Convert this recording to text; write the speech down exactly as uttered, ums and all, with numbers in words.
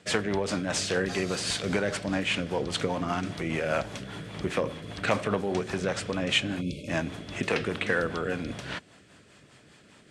Surgery wasn't necessary, gave us a good explanation of what was going on. We, uh, we felt comfortable with his explanation, and, and he took good care of her. And